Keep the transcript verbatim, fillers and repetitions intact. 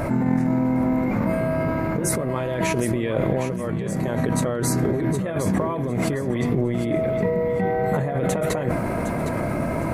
This one might actually be a, one of our discount guitars. We, we have a problem here. We, we I have a tough time